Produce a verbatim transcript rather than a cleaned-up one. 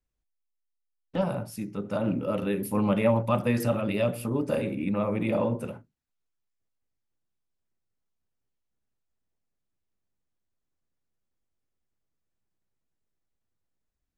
Ya, sí, total, arre- formaríamos parte de esa realidad absoluta y, y no habría otra.